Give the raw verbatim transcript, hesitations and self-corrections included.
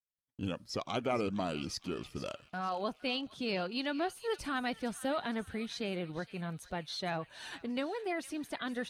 You know, so I gotta admire your skills for that. Oh, well, thank you. You know, most of the time I feel so unappreciated working on Spud's show. No one there seems to understand